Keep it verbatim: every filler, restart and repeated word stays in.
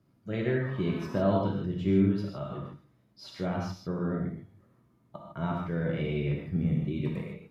Later, he expelled the Jews of Strasbourg after a community debate.